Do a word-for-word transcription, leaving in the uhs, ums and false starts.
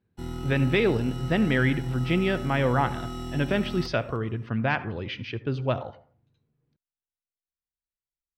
Van Valen then married Virginia Majorana, and eventually separated from that relationship as well.